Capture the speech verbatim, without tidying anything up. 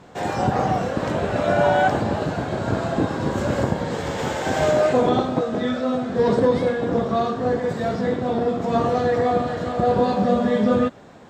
तमाम तंजीम दोस्तों से दरख्वास्त है कि जैसे ही ताबूत बाहर आएगा तब आप तंजीम